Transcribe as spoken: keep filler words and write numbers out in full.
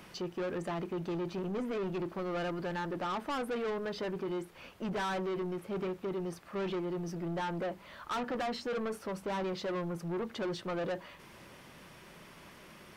çekiyor. Özellikle geleceğimizle ilgili konulara bu dönemde daha fazla yoğunlaşabiliriz. İdeallerimiz, hedeflerimiz, projelerimiz gündemde. Arkadaşlarımız, sosyal yaşamımız, grup çalışmaları